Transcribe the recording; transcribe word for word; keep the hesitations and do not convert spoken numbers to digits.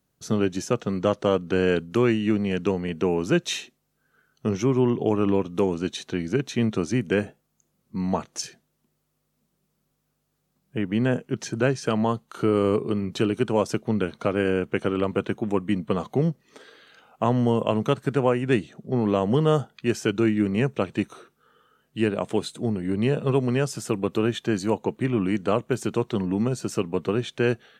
sunt înregistrat în data de doi iunie două mii douăzeci, în jurul orelor douăzeci treizeci, într-o zi de marți. Ei bine, îți dai seama că în cele câteva secunde care, pe care le-am petrecut vorbind până acum, am aruncat câteva idei. Unul la mână este doi iunie, practic ieri a fost unu iunie. În România se sărbătorește ziua copilului, dar peste tot în lume se sărbătorește